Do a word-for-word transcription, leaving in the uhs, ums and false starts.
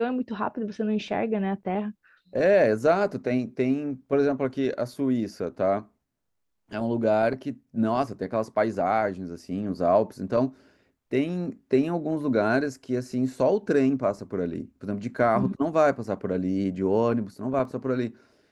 é muito rápido, você não enxerga, né, a terra. É, exato. Tem, tem, por exemplo, aqui a Suíça, tá? É um lugar que, nossa, tem aquelas paisagens, assim, os Alpes. Então, tem, tem alguns lugares que, assim, só o trem passa por ali. Por exemplo, de carro, Uhum. tu não vai passar por ali, de ônibus, tu não vai passar por ali.